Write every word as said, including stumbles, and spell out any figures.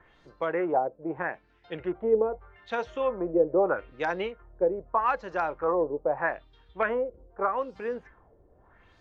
बड़े यार्ड भी हैं। इनकी कीमत छह सौ मिलियन डॉलर यानी करीब पाँच हजार करोड़ रुपए है। वहीं क्राउन प्रिंस